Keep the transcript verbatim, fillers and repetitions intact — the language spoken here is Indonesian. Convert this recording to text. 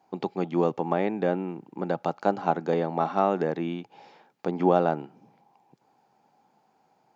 untuk ngejual pemain dan mendapatkan harga yang mahal dari penjualan.